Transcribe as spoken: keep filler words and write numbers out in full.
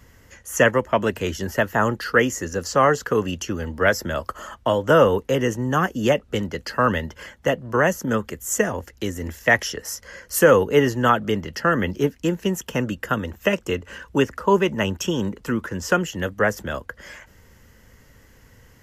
Several publications have found traces of SARS-C o V two in breast milk, although it has not yet been determined that breast milk itself is infectious. So it has not been determined if infants can become infected with COVID nineteen through consumption of breast milk.